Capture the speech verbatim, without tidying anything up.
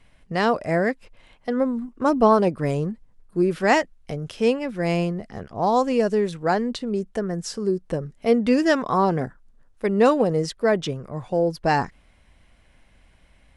Now Eric and Mabanagrain, Guivret and King of Rain, and all the others run to meet them and salute them, and do them honor, for no one is grudging or holds back.